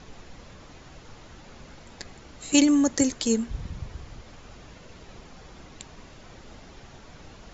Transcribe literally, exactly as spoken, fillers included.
фильм мотыльки